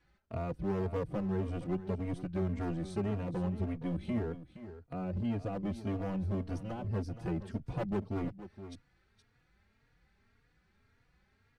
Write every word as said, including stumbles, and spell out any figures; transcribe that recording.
uh, through all of our fundraisers with, that we used to do in Jersey City, now the ones that we do here. Uh, he is obviously one who does not hesitate to publicly